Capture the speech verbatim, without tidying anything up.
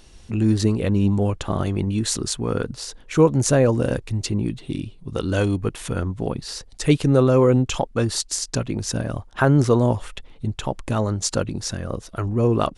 losing any more time in useless words. "Shorten sail there," continued he, with a low but firm voice. "Take in the lower and topmost studding sail. Hands aloft in top-gallant studding sails, and roll up